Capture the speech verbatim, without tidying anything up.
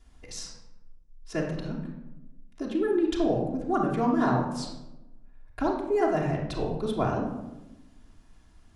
"Yes," said the duck, "that you only talk with one of your mouths. Can't the other head talk as well?"